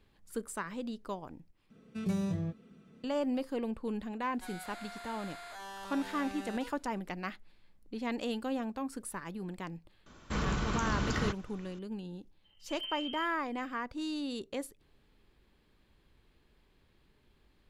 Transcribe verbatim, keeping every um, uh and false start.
ศึกษาให้ดีก่อนเล่นไม่เคยลงทุนทางด้านสินทรัพย์ดิจิทัลเนี่ยค่อนข้างที่จะไม่เข้าใจเหมือนกันนะดิฉันเองก็ยังต้องศึกษาอยู่เหมือนกันนะเพราะว่าไม่เคยลงทุนเลยเรื่องนี้เช็คไปได้นะคะที่ เอส